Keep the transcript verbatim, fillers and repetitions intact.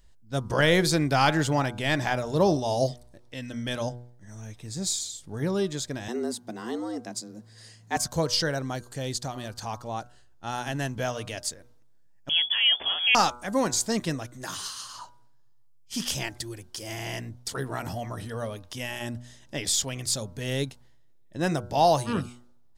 The Braves and Dodgers one again had a little lull in the middle. You're like, is this really just going to end this benignly? That's a that's a quote straight out of Michael Kay. He's taught me how to talk a lot. Uh, and then Belly gets it. Uh, everyone's thinking like, nah, he can't do it again. Three-run homer hero again. And he's swinging so big. And then the ball, he... Hmm.